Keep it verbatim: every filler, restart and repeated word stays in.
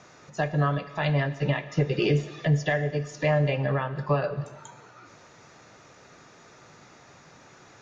its economic financing activities and started expanding around the globe.